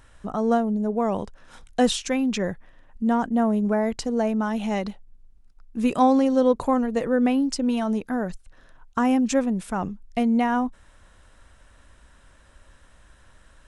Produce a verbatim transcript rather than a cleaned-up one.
alone in the world, a stranger, not knowing where to lay my head. The only little corner that remained to me on the earth, I am driven from, and now